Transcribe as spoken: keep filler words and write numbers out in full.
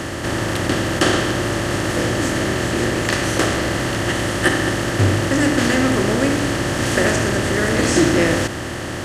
Isn't that the name of a movie? Fast and the Furious? Yeah.